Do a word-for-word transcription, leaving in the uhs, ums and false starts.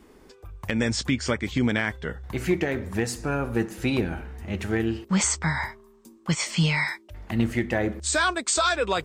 and then speaks like a human actor. If you type whisper with fear, it will whisper with fear. And if you type sound excited like